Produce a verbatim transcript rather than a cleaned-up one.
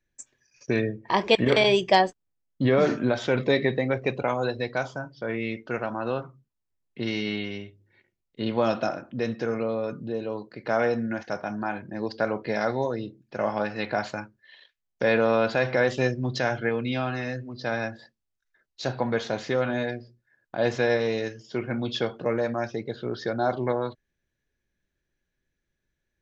Sí. ¿A qué te Yo, dedicas? yo la suerte que tengo es que trabajo desde casa, soy programador y, y bueno, ta- dentro lo- de lo que cabe no está tan mal. Me gusta lo que hago y trabajo desde casa. Pero sabes que a veces muchas reuniones, muchas, muchas conversaciones, a veces surgen muchos problemas y hay que solucionarlos.